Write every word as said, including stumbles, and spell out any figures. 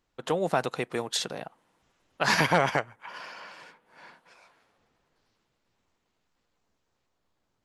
我中午饭都可以不用吃了呀。